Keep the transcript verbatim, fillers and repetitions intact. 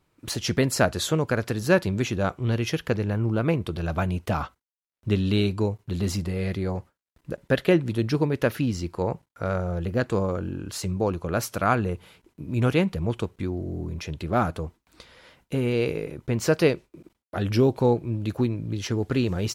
se ci pensate, sono caratterizzati invece da una ricerca dell'annullamento della vanità, dell'ego, del desiderio, perché il videogioco metafisico eh, legato al simbolico, all'astrale, in Oriente è molto più incentivato. E pensate al gioco di cui vi dicevo prima,